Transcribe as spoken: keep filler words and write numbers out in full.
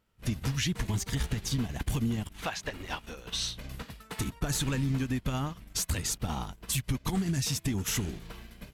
T'es bougé pour inscrire ta team à la première Fast and Nervous. T'es pas sur la ligne de départ? Stresse pas, tu peux quand même assister au show.